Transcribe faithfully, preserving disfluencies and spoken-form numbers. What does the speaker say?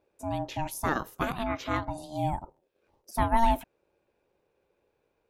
listening to yourself. That inner child is you. So really, if